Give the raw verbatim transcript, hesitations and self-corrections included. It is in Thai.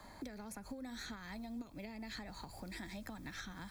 เดี๋ยวรอสักครู่นะคะยังบอกไม่ได้นะคะเดี๋ยวขอค้นหาให้ก่อนนะคะ